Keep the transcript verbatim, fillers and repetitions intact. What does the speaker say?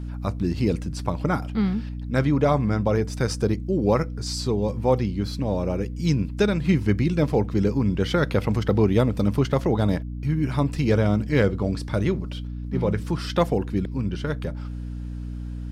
att bli heltidspensionär. Mm. När vi gjorde användbarhetstester i år så var det ju snarare inte den huvudbilden folk ville undersöka från första början, utan den första frågan är hur hanterar jag en övergångsperiod? Det var det första folk ville undersöka.